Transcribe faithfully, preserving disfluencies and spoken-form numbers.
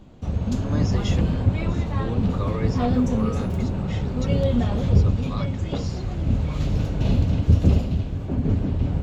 Optimization of phone coverage and overlap is crucial to performance of batteries.